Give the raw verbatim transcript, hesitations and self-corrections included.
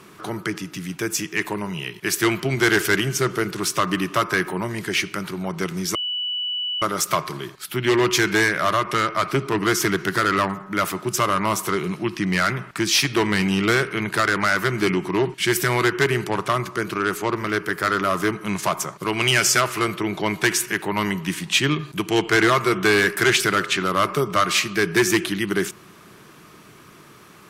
competitivității economiei. Este un punct de referință pentru stabilitatea economică și pentru modernizarea statului. Studiul O C D E arată atât progresele pe care le-a, le-a făcut țara noastră în ultimii ani, cât și domeniile în care mai avem de lucru și este un reper important pentru reformele pe care le avem în față. România se află într-un context economic dificil, după o perioadă de creștere accelerată, dar și de dezechilibre